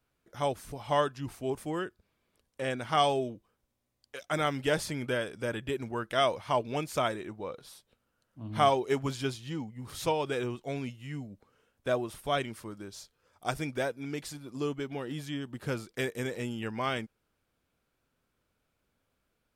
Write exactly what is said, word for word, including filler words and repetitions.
how f- hard you fought for it, and how, and I'm guessing that, that it didn't work out, how one-sided it was. Mm-hmm. How it was just you. You saw that it was only you that was fighting for this. I think that makes it a little bit more easier because in, in, in your mind,